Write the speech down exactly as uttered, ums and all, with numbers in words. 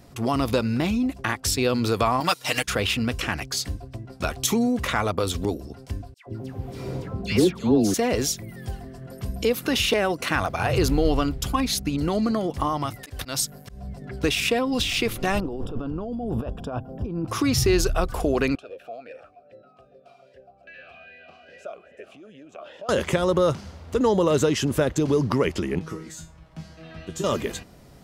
one of the main axioms of armor penetration mechanics, the two calibers rule. This rule says, if the shell caliber is more than twice the nominal armor thickness, the shell's shift angle to the normal vector increases according to the formula. So, if you use a higher caliber, the normalization factor will greatly increase. The target